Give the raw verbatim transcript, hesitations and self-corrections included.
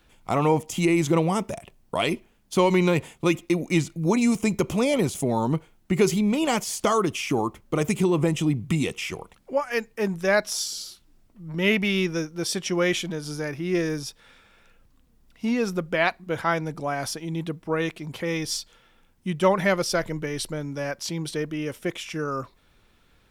I don't know if T A is going to want that, right? So, I mean, like, like it is, what do you think the plan is for him? Because he may not start at short, but I think he'll eventually be at short. Well, and, and that's maybe the, the situation is, is that he is he is the bat behind the glass that you need to break in case you don't have a second baseman that seems to be a fixture